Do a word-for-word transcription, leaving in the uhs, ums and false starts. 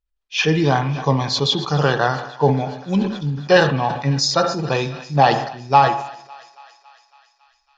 Sheridan comenzó su carrera como un interno en Saturday Night Live.